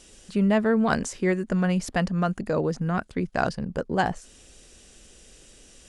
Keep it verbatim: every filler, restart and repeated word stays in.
You never once hear that the money spent a month ago was not three thousand, but less.